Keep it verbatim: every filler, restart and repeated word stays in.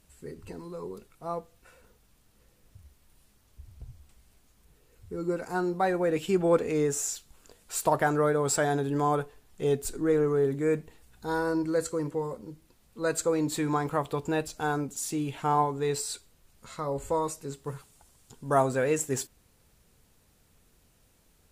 Fade can lower up. Real good. And by the way, the keyboard is stock Android or CyanogenMod. It's really really good. And let's go important. Let's go into Minecraft dot net and see how this, how fast this br browser is. This